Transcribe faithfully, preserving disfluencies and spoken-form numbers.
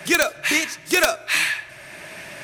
Get up, bitch, get up.